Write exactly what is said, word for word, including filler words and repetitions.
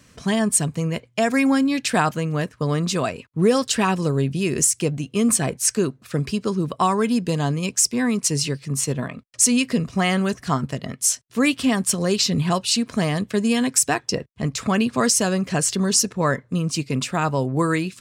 Plan something that everyone you're traveling with will enjoy. Real traveler reviews give the inside scoop from people who've already been on the experiences you're considering, so you can plan with confidence. Free cancellation helps you plan for the unexpected, and twenty-four seven customer support means you can travel worry-free.